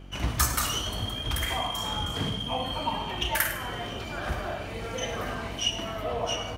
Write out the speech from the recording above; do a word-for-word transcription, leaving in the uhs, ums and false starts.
Oh, come on.